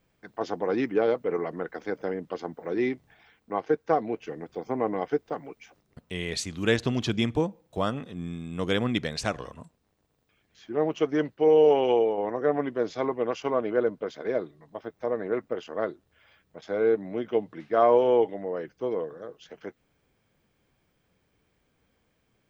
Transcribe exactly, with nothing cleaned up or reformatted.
pasa por allí, ya, ya, pero las mercancías también pasan por allí. Nos afecta mucho, en nuestra zona nos afecta mucho. Eh, si dura esto mucho tiempo, Juan, no queremos ni pensarlo, ¿no? Si dura mucho tiempo, no queremos ni pensarlo, pero no solo a nivel empresarial, nos va a afectar a nivel personal. Va a ser muy complicado cómo va a ir todo, ¿verdad? Se afecta